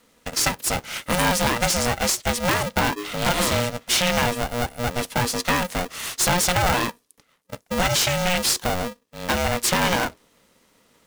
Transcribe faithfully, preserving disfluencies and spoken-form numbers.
accept it. And I was like, this is, a, it's, it's mad, but obviously she knows what, what, what this person's going through. So I said, alright, when she leaves school, I'm going to turn up